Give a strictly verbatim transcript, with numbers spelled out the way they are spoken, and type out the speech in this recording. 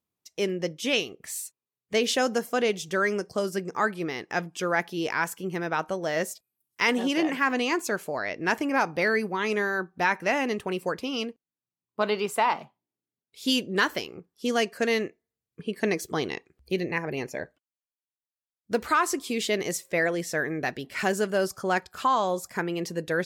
in the Jinx. They showed the footage during the closing argument of Jarecki asking him about the list, and he okay. didn't have an answer for it. Nothing about Barry Weiner back then in twenty fourteen. What did he say? He, nothing. He, like, couldn't, he couldn't explain it. He didn't have an answer. The prosecution is fairly certain that because of those collect calls coming into the